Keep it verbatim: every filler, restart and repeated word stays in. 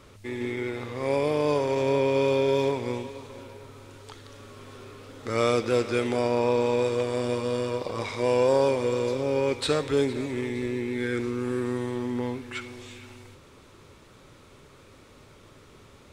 بعدد ما أحاط به علمك